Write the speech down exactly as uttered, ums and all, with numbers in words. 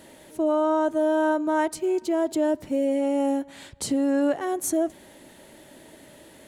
For the mighty judge appear to answer.